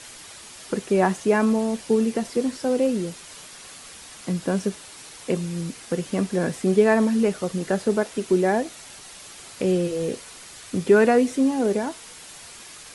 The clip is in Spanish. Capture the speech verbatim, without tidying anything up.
porque hacíamos publicaciones sobre ello. Entonces, en, por ejemplo, sin llegar más lejos, mi caso particular, eh, yo era diseñadora,